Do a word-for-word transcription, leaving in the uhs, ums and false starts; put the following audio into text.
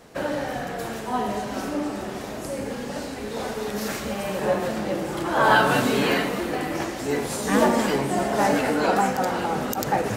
Ah, bom dia. Ah, ok. Está bem, está bem. Ok.